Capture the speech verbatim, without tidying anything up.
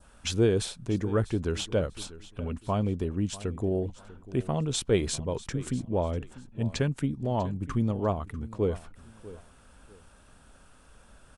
this, they directed their steps, and when finally they reached their goal, they found a space about two feet wide and ten feet long between the rock and the cliff.